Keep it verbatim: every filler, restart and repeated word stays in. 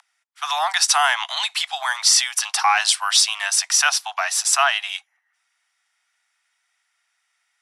For the longest time, only people wearing suits and ties were seen as successful by society.